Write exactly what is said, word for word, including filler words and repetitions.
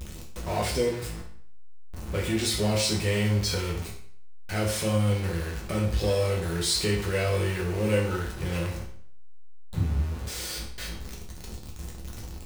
often. Like, you just watch the game to have fun or unplug or escape reality or whatever, you know.